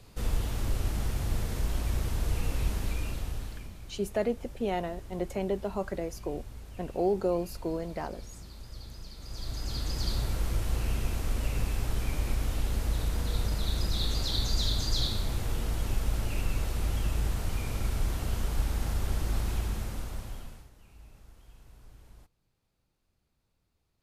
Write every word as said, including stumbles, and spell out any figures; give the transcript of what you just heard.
She studied the piano and attended the Hockaday School, an all-girls school in Dallas.